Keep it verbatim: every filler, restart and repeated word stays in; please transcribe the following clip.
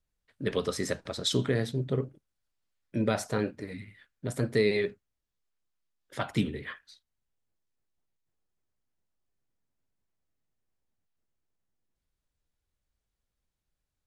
De Potosí se pasa a Sucre, es un tour bastante, bastante factible, digamos.